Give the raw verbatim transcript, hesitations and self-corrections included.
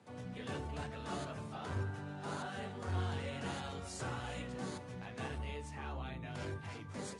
You look like a lot of fun. I'm right outside, and that is how I know. Hey, this is